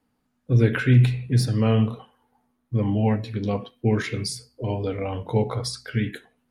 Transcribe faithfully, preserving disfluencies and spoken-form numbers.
The creek is among the more developed portions of the Rancocas Creek.